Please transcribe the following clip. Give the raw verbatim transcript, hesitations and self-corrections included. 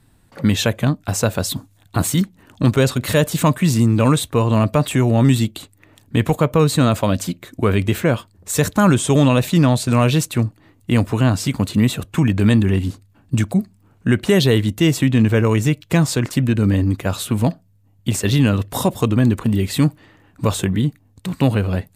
Mais chacun à sa façon. Ainsi, on peut être créatif en cuisine, dans le sport, dans la peinture ou en musique. Mais pourquoi pas aussi en informatique ou avec des fleurs ? Certains le seront dans la finance et dans la gestion, et on pourrait ainsi continuer sur tous les domaines de la vie. Du coup, le piège à éviter est celui de ne valoriser qu'un seul type de domaine, car souvent, il s'agit de notre propre domaine de prédilection, voire celui dont on rêverait.